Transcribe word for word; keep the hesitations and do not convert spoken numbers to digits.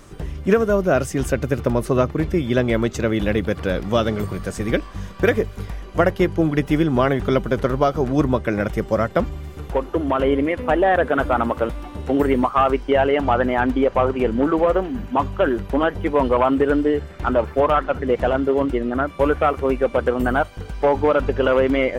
இருபதாவது அரசியல் சட்டத்திருத்த மசோதா குறித்து இலங்கை அமைச்சரவையில் நடைபெற்ற விவாதங்கள் குறித்த செய்திகள். பிறகு வடக்கே பூங்குடி தீவில் மாணவி கொல்லப்பட்ட தொடர்பாக ஊர் மக்கள் நடத்திய போராட்டம். கொட்டும் மலையிலுமே பல்லாயிரக்கணக்கான மக்கள் புங்குருதி மகா வித்தியாலயம் அதனை அண்டிய பகுதிகள் முழுவதும் மக்கள் புணர்ச்சி பொங்க வந்திருந்து அந்த போராட்டத்திலே கலந்து கொண்டிருந்தனர். போலீசால் குவிக்கப்பட்டிருந்தனர். போக்குவரத்து கிளவையுமே